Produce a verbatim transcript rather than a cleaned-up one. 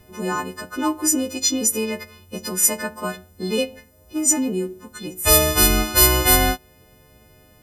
Dinamika pri kozmetični izdelek je to vsekakor lep in zanimiv poklic.